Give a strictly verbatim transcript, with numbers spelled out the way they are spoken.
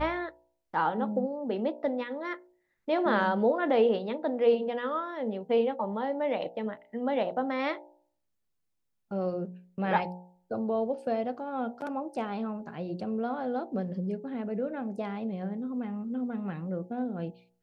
sợ nó cũng bị miss tin nhắn á. Nếu mà muốn nó đi thì nhắn tin riêng cho nó, nhiều khi nó còn mới mới rẹp cho mà mới rẹp á má. Ừ, mà Rồi. combo buffet đó có có món chay không? Tại vì trong lớp lớp mình hình như có hai ba đứa nó ăn chay mẹ ơi, nó không ăn nó không ăn mặn được á, rồi